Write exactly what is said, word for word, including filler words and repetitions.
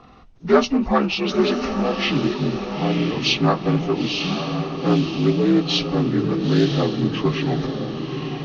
Gaspin Pine says there's a connection between high of SNAP benefits and related spending that may have nutritional